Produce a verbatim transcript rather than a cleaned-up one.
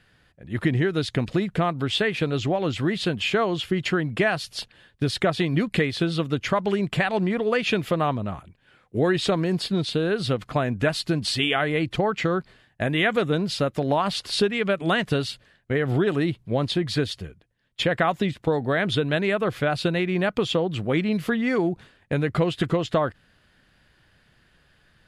And you can hear this complete conversation as well as recent shows featuring guests discussing new cases of the troubling cattle mutilation phenomenon, worrisome instances of clandestine C I A torture, and the evidence that the lost city of Atlantis may have really once existed. Check out these programs and many other fascinating episodes waiting for you in the Coast to Coast Archive.